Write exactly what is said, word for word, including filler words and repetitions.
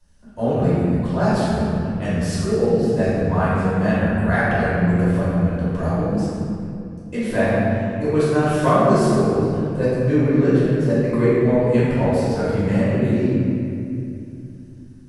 Only in the classroom and schools that mindful men are grappling with the fundamental problems. In fact, it was not from the schools that the new religions and the great moral impulses of humanity